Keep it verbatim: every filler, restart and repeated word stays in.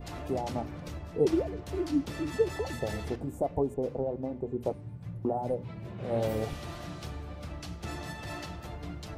piano e senso, chissà poi se realmente si fa popolare eh,